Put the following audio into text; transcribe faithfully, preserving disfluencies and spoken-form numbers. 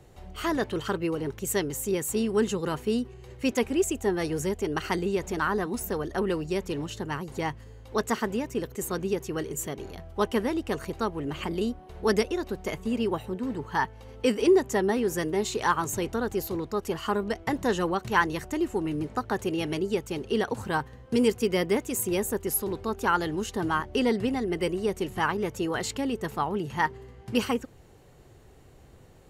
حالة الحرب والانقسام السياسي والجغرافي في تكريس تمايزات محلية على مستوى الأولويات المجتمعية والتحديات الاقتصادية والإنسانية، وكذلك الخطاب المحلي ودائرة التأثير وحدودها، إذ إن التمايز الناشئ عن سيطرة سلطات الحرب أنتج واقعاً يختلف من منطقة يمنية إلى أخرى، من ارتدادات سياسة السلطات على المجتمع إلى البنى المدنية الفاعلة وأشكال تفاعلها، بحيث